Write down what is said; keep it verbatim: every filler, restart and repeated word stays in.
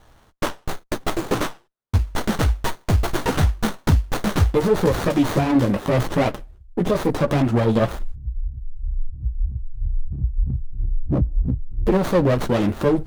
There's also a steady sound on the first track, with just the top end rolled off. It also works well in full,